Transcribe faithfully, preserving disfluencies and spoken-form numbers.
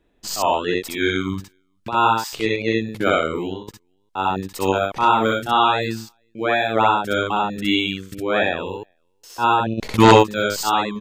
Solitude, basking in gold, and to a paradise where Adam and Eve dwell. Thank goodness I'm